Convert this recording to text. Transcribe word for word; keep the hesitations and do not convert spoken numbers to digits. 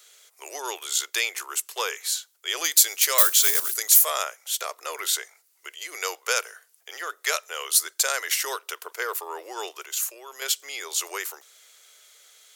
The world is a dangerous place. The elites in charge say everything's fine. Stop noticing. But you know better. And your gut knows that time is short to prepare for a world that is four missed meals away from...